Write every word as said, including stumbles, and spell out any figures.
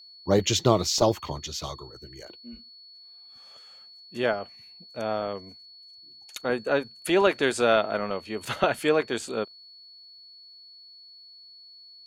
right? Just not a self-conscious algorithm yet. Yeah. Um, I, I feel like there's a, I don't know if you've, I feel like there's a